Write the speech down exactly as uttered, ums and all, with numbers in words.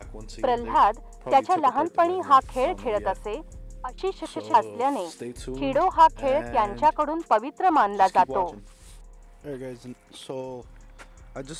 प्रल्हाद त्याच्या लहानपणी हा खेळ खेळत असे अशी शिक्षा असल्याने खिडो हा खेळ त्यांच्याकडून पवित्र मानला जातो.